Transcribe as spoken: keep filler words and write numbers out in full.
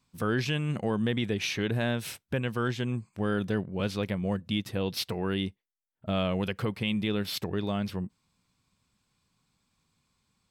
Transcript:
version, or maybe they should have been a version where there was like a more detailed story, uh, where the cocaine dealer storylines were